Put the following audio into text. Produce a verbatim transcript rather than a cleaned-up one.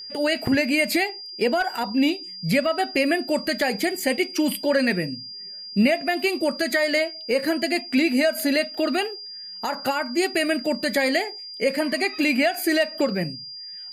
Way খুলে গিয়েছে। এবার আপনি যেভাবে পেমেন্ট করতে চাইছেন সেটি চুজ করে নেবেন। নেট ব্যাংকিং করতে চাইলে এখান থেকে ক্লিক হেয়ার সিলেক্ট করবেন, আর কার্ড দিয়ে পেমেন্ট করতে চাইলে এখান থেকে ক্লিক হেয়ার সিলেক্ট করবেন।